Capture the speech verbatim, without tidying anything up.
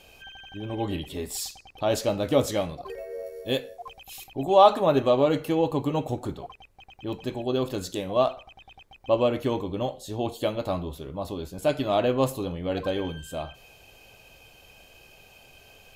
ユノコギリケイチ。大使館だけは違うのだ。え、ここはあくまでババル共和国の国土。よってここで起きた事件は、ババル共和国の司法機関が担当する。まあそうですね。さっきのアレバストでも言われたようにさ、